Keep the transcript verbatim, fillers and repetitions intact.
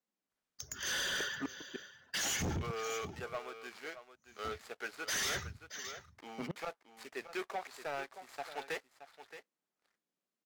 Euh, il y avait un mode de jeu euh, qui s'appelle The Tower, où tu vois, c'était deux camps qui s'affrontaient,